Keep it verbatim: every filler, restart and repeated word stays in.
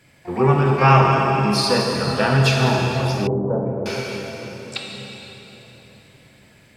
The Willamette Valley is set in a damaged home of the